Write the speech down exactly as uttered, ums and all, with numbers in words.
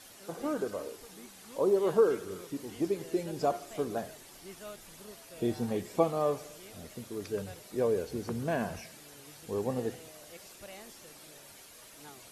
I've heard about it. Oh, you ever heard of people giving things up for Lent? Casey made fun of, I think it was in, oh yes, it was in MASH, where one of the